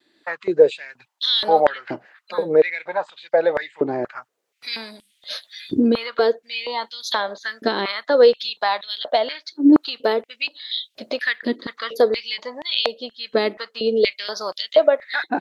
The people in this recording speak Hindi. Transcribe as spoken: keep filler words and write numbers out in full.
पैंतीस दस शायद हाँ वो मॉडल था। तो मेरे घर पे ना सबसे पहले वही फोन आया था। मेरे पास मेरे यहाँ तो सैमसंग का आया था, वही कीपैड वाला। पहले अच्छा हम लोग कीपैड पे भी कितने खटखट खटखट सब लिख लेते थे ना, एक ही कीपैड पे तीन लेटर्स होते थे, बट